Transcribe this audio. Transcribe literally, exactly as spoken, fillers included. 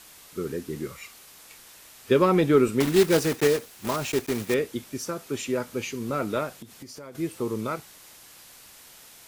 böyle geliyor. Devam ediyoruz. Milli Gazete manşetinde iktisat dışı yaklaşımlarla iktisadi sorunlar